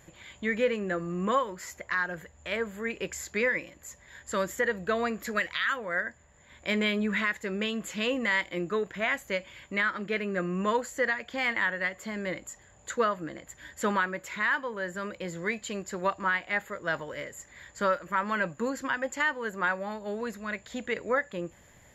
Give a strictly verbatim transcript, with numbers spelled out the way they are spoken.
You're getting the most out of every experience. So instead of going to an hour and then you have to maintain that and go past it, now I'm getting the most that I can out of that ten minutes, twelve minutes. So my metabolism is reaching to what my effort level is. So if I want to boost my metabolism, I won't always want to keep it working.